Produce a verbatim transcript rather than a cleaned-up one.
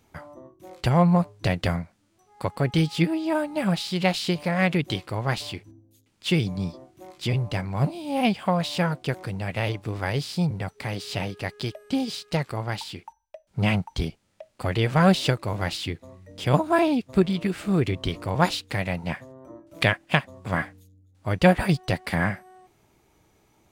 と思ったどん。ここで重要なお知らせがあるでごわす。ついに、純田モニアイ放送局のライブ配信の開催が決定したごわす。なんて、これは嘘ごわす。今日はエイプリルフールでごわすからな。が、あ、わ。驚いたか？